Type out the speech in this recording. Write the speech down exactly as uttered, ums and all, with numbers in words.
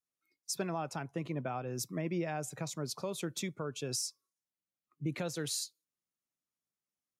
spending a lot of time thinking about is maybe as the customer is closer to purchase, because there's